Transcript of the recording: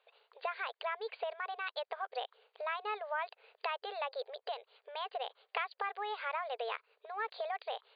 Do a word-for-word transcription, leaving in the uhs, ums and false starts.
ᱡᱟᱦᱟᱸᱭ ᱠᱨᱟᱢᱤᱠ ᱥᱮᱨᱢᱟ ᱨᱮᱱᱟᱜ ᱮᱛᱚᱦᱚᱵ ᱨᱮ ᱞᱟᱭᱱᱟᱞ ᱳᱣᱟᱨᱞᱰ ᱴᱟইᱴᱮᱞ ᱞᱟᱹᱜᱤᱫ ᱢᱤᱫᱴᱮᱱ ᱢᱮᱪ ᱨᱮ ᱠᱟᱥᱯᱟᱨᱵᱷᱚᱭ ᱦᱟᱨᱟᱣ ᱞᱮᱫᱮᱭᱟ᱾ ᱱᱚᱣᱟ ᱠᱷᱮᱞᱳᱰ ᱨᱮ